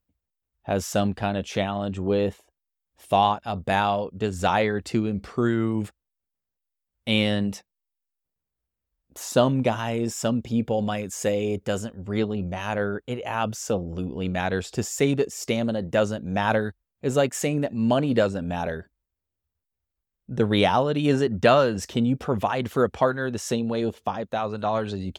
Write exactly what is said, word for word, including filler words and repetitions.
has some kind of challenge with, thought about, desire to improve. And some guys, some people might say it doesn't really matter. It absolutely matters. To say that stamina doesn't matter is like saying that money doesn't matter. The reality is it does. Can you provide for a partner the same way with five thousand dollars as you